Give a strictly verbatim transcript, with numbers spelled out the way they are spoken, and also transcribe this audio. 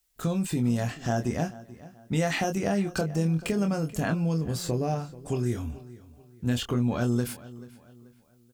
كن في مياه هادئة. مياه هادئة يقدم كلمة التأمل والصلاة كل يوم. نشكر المؤلف